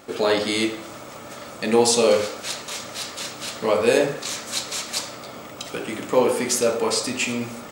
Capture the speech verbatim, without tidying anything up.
play here, and also right there, but you could probably fix that by stitching